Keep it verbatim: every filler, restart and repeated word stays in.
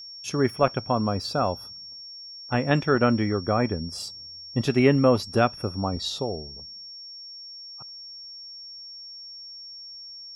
to reflect upon myself, I entered under your guidance into the inmost depth of my soul.